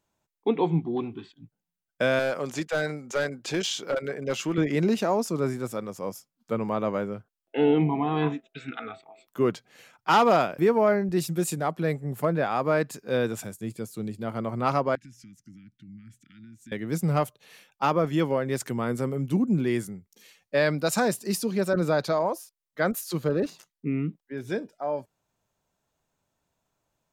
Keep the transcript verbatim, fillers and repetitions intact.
Und auf dem Boden 'n bisschen. Äh, und sieht dein sein Tisch an in der Schule ähnlich aus oder sieht das anders aus, dann normalerweise? Ähm, normalerweise sieht's 'n bisschen anders aus. Gut. Aber wir wollen dich 'n bisschen ablenken von der Arbeit. Äh, das heißt nicht, dass du nicht nachher noch nacharbeitest. Du hast gesagt, du machst alles sehr gewissenhaft. Aber wir wollen jetzt gemeinsam im Duden lesen. Ähm, das heißt, ich suche jetzt eine Seite aus, ganz zufällig. Mhm. Wir sind auf